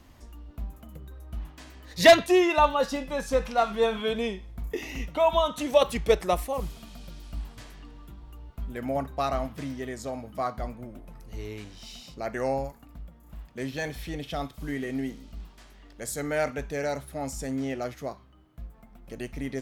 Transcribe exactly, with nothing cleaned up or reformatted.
Gentil, la machine te souhaite la bienvenue. Comment tu vas, tu pètes la forme? Le monde part en vrille et les hommes vaguent en goût. Hey. Là dehors, les jeunes filles ne chantent plus les nuits. Les semeurs de terreur font saigner la joie. Que des cris de